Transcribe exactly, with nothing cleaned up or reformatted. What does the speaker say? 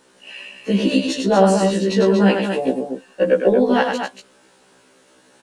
The heat lasted until nightfall, and all that